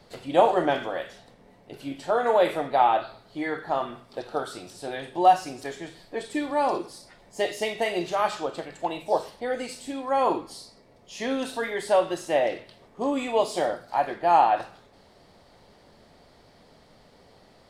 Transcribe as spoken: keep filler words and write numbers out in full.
If you don't remember it, if you turn away from God, here come the cursings. So there's blessings. There's, there's two roads. Same thing in Joshua chapter twenty-four. Here are these two roads. Choose for yourself this day who you will serve, either God